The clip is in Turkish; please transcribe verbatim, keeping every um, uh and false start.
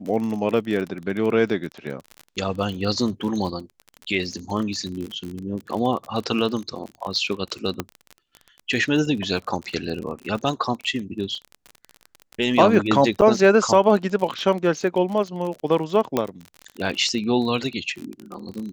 on numara bir yerdir. Beni oraya da götür ya. Ya ben yazın durmadan gezdim. Hangisini diyorsun bilmiyorum ama hatırladım, tamam. Az çok hatırladım. Çeşme'de de güzel kamp yerleri var. Ya ben kampçıyım biliyorsun. Benim Abi kamptan ziyade kamp... sabah gidip akşam gelsek olmaz mı? O kadar uzaklar mı? Ya işte yollarda geçiyor günün, anladın mı?